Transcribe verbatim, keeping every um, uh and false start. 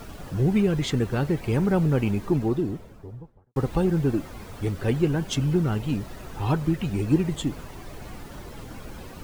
Movie ஆடிஷனுக்காக camera முன்னாடி நிற்கும் போது ரொம்ப படப்படப்பா இருந்தது. என் கையெல்லாம் சில்லுன்னு ஆகி ஹார்ட் பீட் எகிரிடுச்சு.